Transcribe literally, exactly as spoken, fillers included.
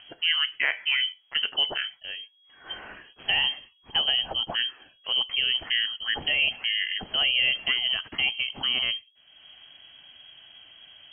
something like that more physical time to it. Uh, however, for your time one day, so you ended up taking later.